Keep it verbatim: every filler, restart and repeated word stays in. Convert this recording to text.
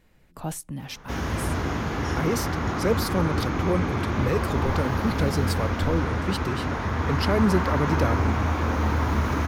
Kostenersparnis. Heißt, selbstfahrende Traktoren und Melkroboter im Kuhstall sind zwar toll und wichtig, entscheidend sind aber die Daten.